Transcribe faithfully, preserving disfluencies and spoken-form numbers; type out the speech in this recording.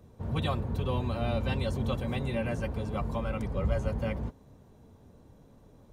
Hogyan tudom venni az utat, hogy mennyire rezeg közben a kamera, amikor vezetek.